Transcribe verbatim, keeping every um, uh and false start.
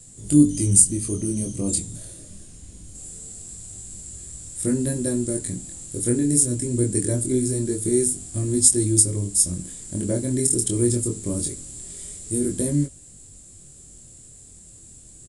Two things before doing your project: front end and back end. The front end is nothing but the graphical user interface on which the user works on, and the back end is the storage of the project. Every time